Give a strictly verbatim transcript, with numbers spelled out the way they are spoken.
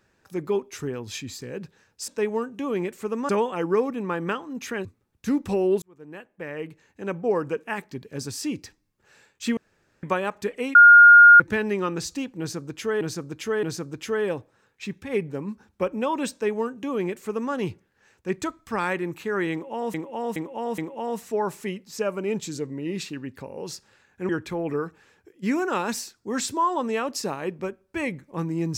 the goat trails, she said. They weren't doing it for the money. So I rode in my mountain trench, two poles with a net bag and a board that acted as a seat. She would by up to eight, depending on the steepness of the trail, of the trail, of the trail. She paid them, but noticed they weren't doing it for the money. They took pride in carrying all, all, all, all four feet, seven inches of me, she recalls. And we told her, you and us, we're small on the outside, but big on the inside.